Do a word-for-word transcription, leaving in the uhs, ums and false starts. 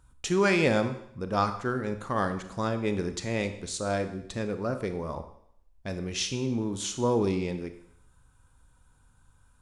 two a m, the doctor and Carnes climbed into the tank beside Lieutenant Leffingwell, and the machine moved slowly into the